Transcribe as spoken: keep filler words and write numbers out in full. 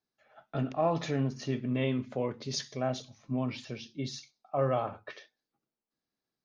An alternative name for this class of monsters is Arachd.